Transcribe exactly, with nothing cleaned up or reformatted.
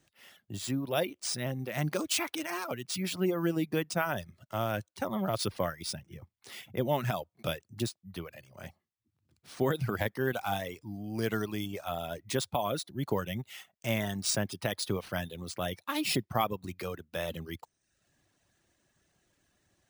zoo lights and and go check it out. It's usually a really good time. Uh, tell them Raw Safari sent you. It won't help, but just do it anyway. For the record, I literally uh, just paused recording and sent a text to a friend and was like, I should probably go to bed and record.